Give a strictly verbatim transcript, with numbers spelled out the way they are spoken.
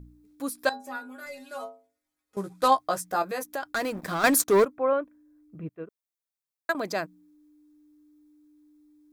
पुस्तक जाय म्हूण आयिल्लो, पूण तो अस्ताव्यस्त आनी घाण स्टोर पळोवन भितरूच म्हज्यान.